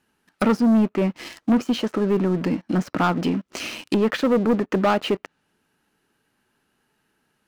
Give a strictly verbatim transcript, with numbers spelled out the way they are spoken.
розуміти, ми всі щасливі люди, насправді. І якщо ви будете бачити